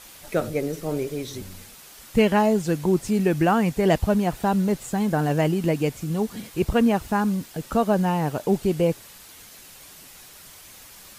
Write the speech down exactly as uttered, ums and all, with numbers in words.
qu'organismes sont érigés. Thérèse Gauthier-Leblanc était la première femme médecin dans la vallée de la Gatineau et première femme coroner au Québec.